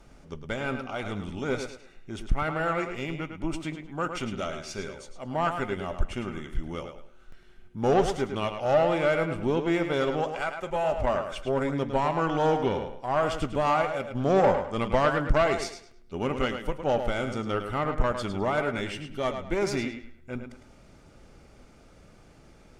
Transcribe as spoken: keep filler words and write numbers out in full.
The banned items list is primarily aimed at boosting merchandise sales, a marketing opportunity, if you will. Most, if not all, the items will be available at the ballpark, sporting the Bomber logo, ours to buy at more than a bargain price. The Winnipeg football fans and their counterparts in Rider Nation got busy and